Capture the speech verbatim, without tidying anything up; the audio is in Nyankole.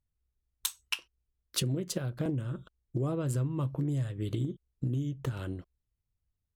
kimwe kyakana wabazamu makumi abiri n'itaano